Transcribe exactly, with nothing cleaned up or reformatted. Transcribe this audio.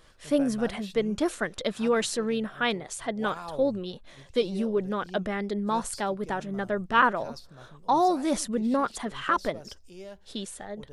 Things would have been different if Your Serene Highness had not told me that you would not abandon Moscow without another battle. All this would not have happened, he said.